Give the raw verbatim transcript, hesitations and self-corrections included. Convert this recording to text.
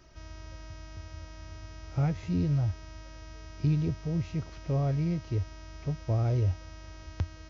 афина или пусик в туалете тупая